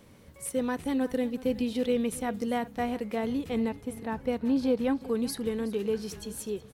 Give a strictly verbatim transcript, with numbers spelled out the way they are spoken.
Ce matin, notre invité du jour est M. Abdoulaye Taher Gali, un artiste rappeur nigérien connu sous le nom de Le Justicier.